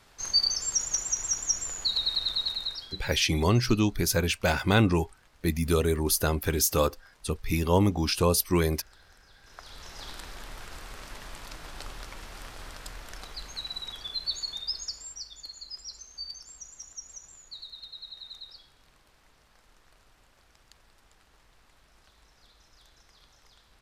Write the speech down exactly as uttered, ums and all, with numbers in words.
پشیمان شد و پسرش بهمن رو به دیدار رستم فرستاد تا پیغام گشتاسپ رو انت